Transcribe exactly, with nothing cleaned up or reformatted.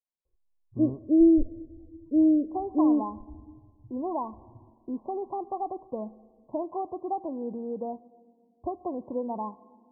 今回は、犬は一緒に散歩ができて健康的だという理由でペットにするなら